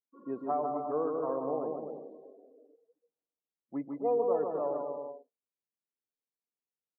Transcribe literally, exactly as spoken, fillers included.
is how we gird our loins. We clothe ourselves